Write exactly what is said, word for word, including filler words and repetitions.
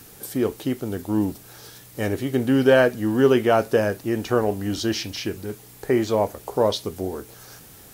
feel, keeping the groove. And if you can do that, you really got that internal musicianship that pays off across the board.